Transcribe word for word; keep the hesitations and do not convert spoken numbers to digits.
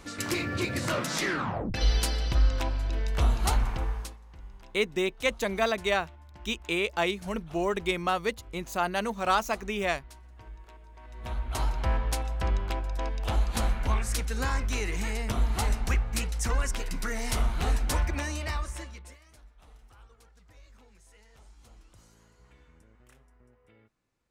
ਇਹ ਦੇਖ ਕੇ ਚੰਗਾ ਲੱਗਿਆ ਕਿ ਏ ਆਈ ਹੁਣ ਬੋਰਡ ਗੇਮਾਂ ਵਿੱਚ ਇਨਸਾਨਾਂ ਨੂੰ ਹਰਾ ਸਕਦੀ ਹੈ।